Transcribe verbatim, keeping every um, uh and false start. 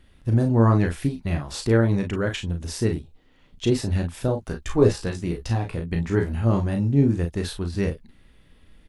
The men were on their feet now, staring in the direction of the city. Jason had felt the twist as the attack had been driven home and knew that this was it.